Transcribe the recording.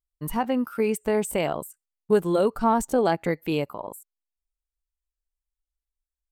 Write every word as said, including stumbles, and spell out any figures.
have increased their sales with low-cost electric vehicles.